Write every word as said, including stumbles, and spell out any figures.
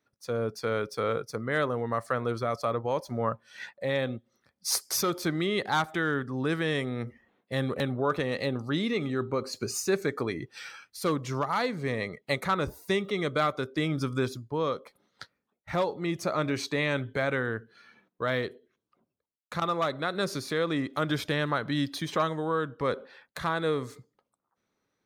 to to to to Maryland, where my friend lives outside of Baltimore. And so to me, after living and and working and reading your book specifically, so driving and kind of thinking about the themes of this book helped me to understand better, right? Kind of like, not necessarily understand might be too strong of a word, but kind of